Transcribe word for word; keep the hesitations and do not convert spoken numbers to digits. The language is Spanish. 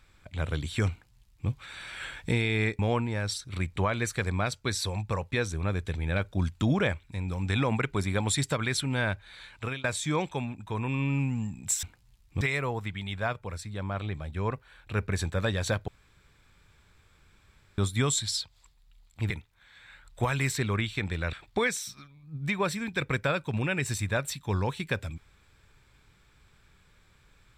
la religión, ¿no? Eh, ceremonias, rituales que además pues son propias de una determinada cultura, en donde el hombre pues digamos sí establece una relación con, con un ser o divinidad, por así llamarle, mayor, representada ya sea por los dioses. Y bien, ¿cuál es el origen de la? Pues digo, ha sido interpretada como una necesidad psicológica también.